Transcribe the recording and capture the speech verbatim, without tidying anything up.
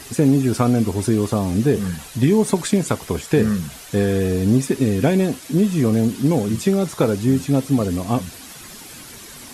にせんにじゅうさんねんど補正予算案で、うん、利用促進策として、うんえー、にせんえー、来年にじゅうよねんのいちがつからじゅういちがつまでのあ